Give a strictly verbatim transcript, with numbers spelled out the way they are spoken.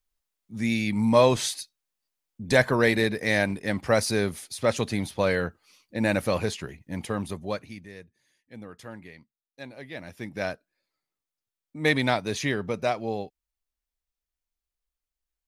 the most decorated and impressive special teams player in N F L history in terms of what he did in the return game. And again, I think that maybe not this year, but that will